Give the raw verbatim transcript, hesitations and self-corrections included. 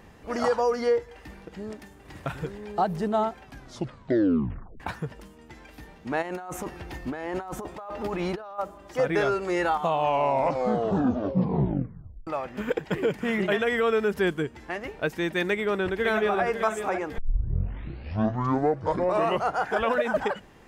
उड़िए बौड़िए अज ना मैं ना सुत मैं ना सुता पूरी रात के दिल मेरा ठीक है लगी कौन है स्टेज पे हैं जी स्टेज पे इनकी कौन है उनके गाने बस आई चलो हुन